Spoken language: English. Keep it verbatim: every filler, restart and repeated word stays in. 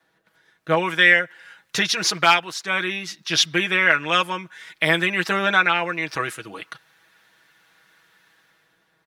Go over there, teach them some Bible studies, just be there and love them, and then you're through in an hour and you're through for the week.